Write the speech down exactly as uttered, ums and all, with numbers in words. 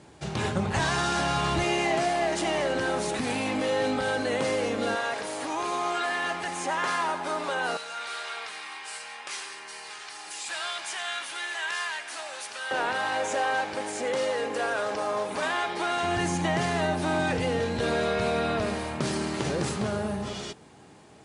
I'm out the edge and I'm screaming my name like a fool at the top of my lungs. Sometimes when I close my eyes I pretend I'm alright, but it's never enough. 'Cause my